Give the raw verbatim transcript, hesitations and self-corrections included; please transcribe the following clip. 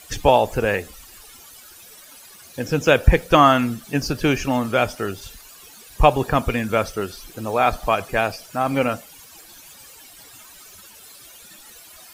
baseball today. And since I picked on institutional investors, public company investors in the last podcast, now I'm going to